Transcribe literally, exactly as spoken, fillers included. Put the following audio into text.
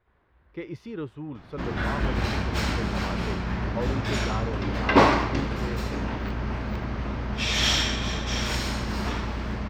کہ اسی رسول صلی اللہ علیہ وسلم کے نوازے اور ان کے یاروں